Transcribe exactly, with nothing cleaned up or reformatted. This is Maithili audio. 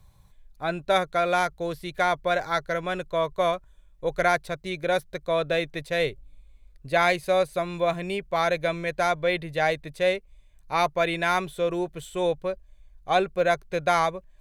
अन्तःकला कोशिका पर आक्रमण कऽ कऽ ओकरा क्षतिग्रस्त कऽ दैत छै, जाहिसँ संवहनी पारगम्यता बढ़ि जाइत छै आ परिणामस्वरूप शोफ, अल्प रक्तदाब